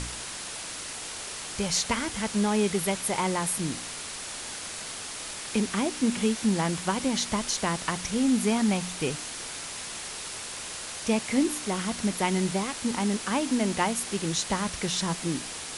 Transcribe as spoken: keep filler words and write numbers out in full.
Der Staat hat neue Gesetze erlassen. Im alten Griechenland war der Stadtstaat Athen sehr mächtig. Der Künstler hat mit seinen Werken einen eigenen geistigen Staat geschaffen.